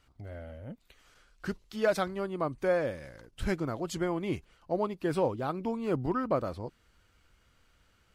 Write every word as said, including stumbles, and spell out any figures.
네. 급기야 작년 이맘때 퇴근하고 집에 오니 어머니께서 양동이에 물을 받아서